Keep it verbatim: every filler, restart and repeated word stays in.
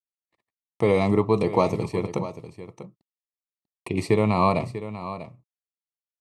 Pero eran grupos de cuatro, ¿cierto? ¿Qué hicieron ahora? ¿Qué hicieron ahora?